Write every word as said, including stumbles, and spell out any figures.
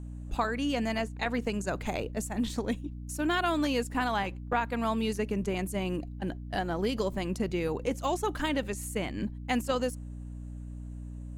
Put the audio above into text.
party, and then as everything's okay, essentially. So not only is kind of like rock and roll music and dancing an, an illegal thing to do, it's also kind of a sin. And so this